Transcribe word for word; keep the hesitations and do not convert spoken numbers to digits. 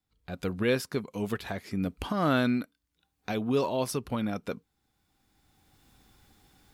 At the risk of overtaxing the pun, I will also point out that